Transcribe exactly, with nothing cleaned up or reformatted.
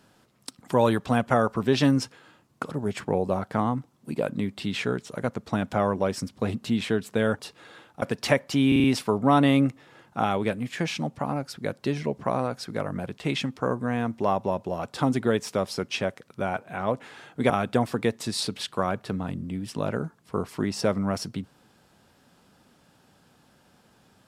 For all your Plant Power provisions, go to rich roll dot com. We got new t-shirts. I got the Plant Power license plate t-shirts there. I got the tech tees for running. Uh, we got nutritional products. We got digital products. We got our meditation program, blah, blah, blah. Tons of great stuff, so check that out. We got. Uh, don't forget to subscribe to my newsletter for a free seven recipe.